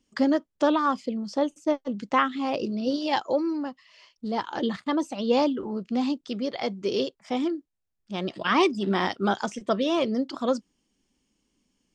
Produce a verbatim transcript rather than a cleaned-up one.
وكانت طالعة في المسلسل بتاعها إن هي أم ل لخمس عيال وابنها الكبير قد إيه، فاهم؟ يعني وعادي ما ما أصل طبيعي إن أنتم خلاص